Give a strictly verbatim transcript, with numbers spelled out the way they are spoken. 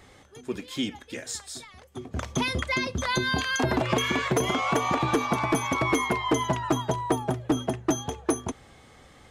for the keep guests.